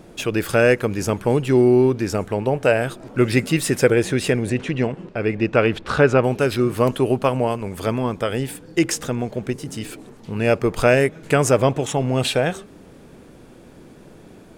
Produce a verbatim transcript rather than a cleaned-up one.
sur des frais comme des implants audio, des implants dentaires. L'objectif, c'est de s'adresser aussi à nos étudiants avec des tarifs très avantageux, vingt euros par mois, donc vraiment un tarif extrêmement compétitif. On est à peu près quinze à vingt pour cent moins cher